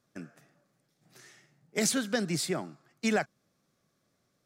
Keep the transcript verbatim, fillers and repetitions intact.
Eso es bendición. Y la